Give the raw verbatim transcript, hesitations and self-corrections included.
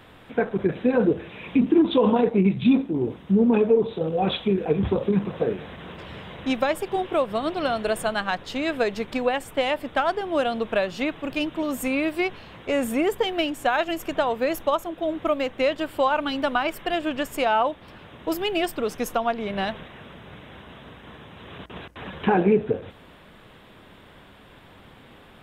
que está acontecendo e transformar esse ridículo numa revolução. Eu acho que a gente só tem essa saída. E vai se comprovando, Leandro, essa narrativa de que o S T F está demorando para agir, porque, inclusive, existem mensagens que talvez possam comprometer de forma ainda mais prejudicial os ministros que estão ali, né? Thalita,